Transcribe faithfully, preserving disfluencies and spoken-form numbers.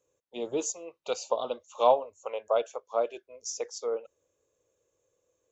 Wir wissen, dass vor allem Frauen von den weit verbreiteten sexuellen